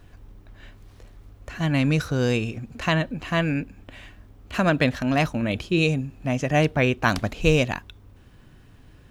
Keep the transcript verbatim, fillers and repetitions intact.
ถ้านายไม่เคยถ้าท่านถ้ามันเป็นครั้งแรกของนายที่นายจะได้ไปต่างประเทศอะ